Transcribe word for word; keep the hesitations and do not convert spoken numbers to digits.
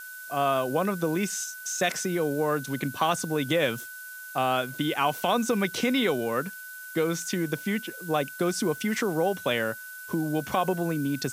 uh, one of the least sexy awards we can possibly give. Uh, the Alfonso McKinney Award goes to the future, like goes to a future role player who will probably need to